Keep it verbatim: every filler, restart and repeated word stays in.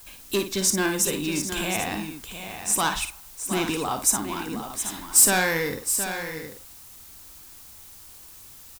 It just knows that you care, you care slash, slash maybe love someone. Maybe love someone. So, so